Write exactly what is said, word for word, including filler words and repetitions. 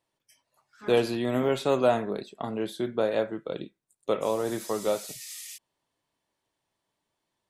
There's a universal language, understood by everybody, but already forgotten.